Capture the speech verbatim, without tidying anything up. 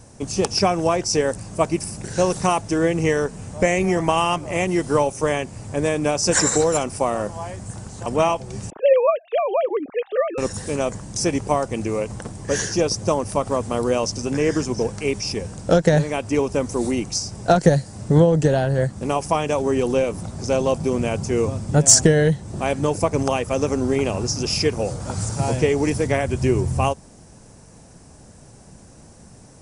Shit, Shaun White's here. Fucking helicopter in here, bang your mom and your girlfriend, and then uh, set your board on fire. Uh, well, in a, in a city park and do it. But just don't fuck around with my rails, because the neighbors will go ape shit. Okay. And I got to deal with them for weeks. Okay. We'll get out of here. And I'll find out where you live, because I love doing that too. That's yeah. scary. I have no fucking life. I live in Reno. This is a shithole. Okay, what do you think I have to do? File